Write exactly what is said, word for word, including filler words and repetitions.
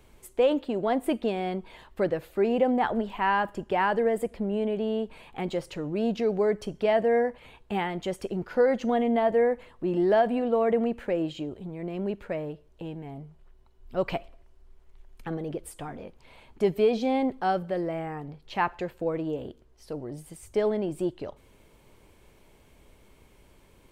Thank you once again for the freedom that we have to gather as a community and just to read your word together and just to encourage one another. We love you, Lord, and we praise you. In your name we pray. Amen. Okay, I'm going to get started. Division of the land, chapter forty-eight. So we're still in Ezekiel.